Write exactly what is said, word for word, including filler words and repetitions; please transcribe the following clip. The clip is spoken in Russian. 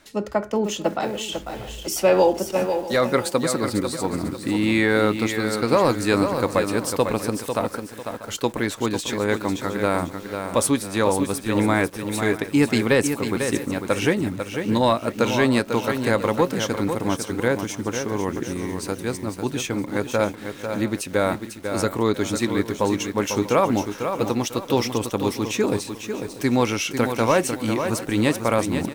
Вот как ты лучше добавишь, добавишь из своего опыта. Своего опыта. Я, во-первых, с тобой согласен, безусловно. И то, что ты сказала, где надо копать, это сто процентов так. Что происходит с человеком, когда, по сути дела, он воспринимает все это, и это является в какой-то степени отторжением, но отторжение, то, как ты обработаешь эту информацию, играет очень большую роль. И, соответственно, в будущем это либо тебя закроет очень сильно, и ты получишь большую травму, потому что то, что с тобой случилось, ты можешь трактовать и воспринять по-разному.